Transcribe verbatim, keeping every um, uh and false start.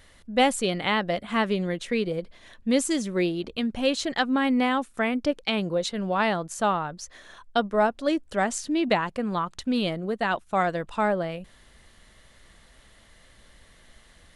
Bessie and Abbott having retreated, Missus Reed, impatient of my now frantic anguish and wild sobs, abruptly thrust me back and locked me in without farther parley.